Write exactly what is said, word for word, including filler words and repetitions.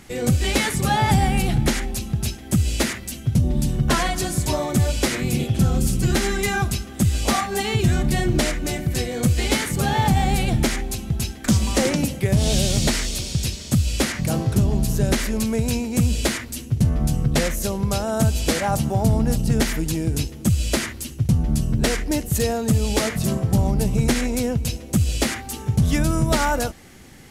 Feel this way. I just wanna be close to you. Only you can make me feel this way. Hey girl, come closer to me. There's so much that I wanna do for you. Let me tell you what you wanna hear. You are the